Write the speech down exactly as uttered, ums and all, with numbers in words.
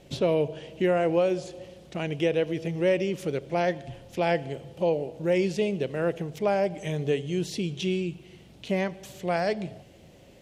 So here I was trying to get everything ready for the flag flagpole raising, the American flag, and the U C G camp flag.